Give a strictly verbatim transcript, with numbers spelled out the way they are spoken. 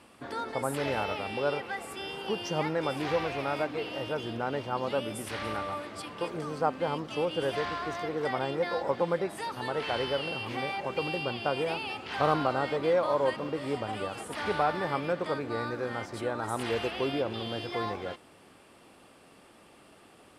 समझ में नहीं आ रहा था, मगर कुछ हमने मजलिसों में सुना था कि ऐसा ज़िंदाने शाम होता बीबी सकीना का, तो इस हिसाब से हम सोच रहे थे कि किस तरीके से बनाएंगे। तो ऑटोमेटिक हमारे कारीगर ने हमने ऑटोमेटिक बनता गया और हम बनाते गए और ऑटोमेटिक ये बन गया। उसके बाद में हमने तो कभी गए नहीं थे, ना सीरिया ना हम गए थे, कोई भी हम में से कोई नहीं गया।